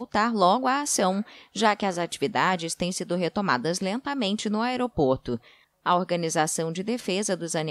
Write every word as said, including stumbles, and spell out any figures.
voltar logo à ação, já que as atividades têm sido retomadas lentamente no aeroporto. A Organização de Defesa dos Animais